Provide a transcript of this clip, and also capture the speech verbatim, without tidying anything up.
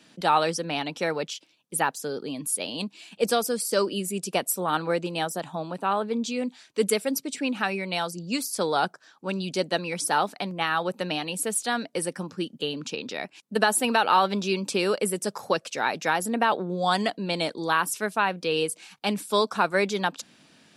dollars a manicure, which is absolutely insane. It's also so easy to get salon-worthy nails at home with Olive and June. The difference between how your nails used to look when you did them yourself and now with the Mani system is a complete game changer. The best thing about Olive and June, too, is it's a quick dry. Dries in about one minute, lasts for five days, and full coverage in up to